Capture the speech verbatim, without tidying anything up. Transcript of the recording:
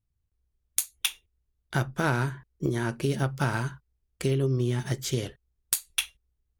Apar nyar ki apar kelo mia acel.